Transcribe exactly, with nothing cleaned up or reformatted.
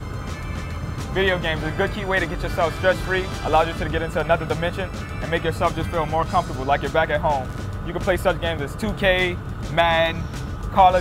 Video games is a good key way to get yourself stress-free, allows you to get into another dimension and make yourself just feel more comfortable like you're back at home. You can play such games as two K, Madden, Call of